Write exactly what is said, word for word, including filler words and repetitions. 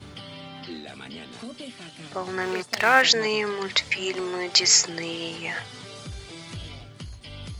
Полнометражные мультфильмы Диснея.